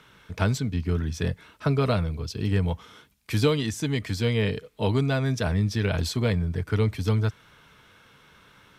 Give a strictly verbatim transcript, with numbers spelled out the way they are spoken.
단순 비교를 이제 한 거라는 거죠. 이게 뭐 규정이 있으면 규정에 어긋나는지 아닌지를 알 수가 있는데 그런 규정 자체가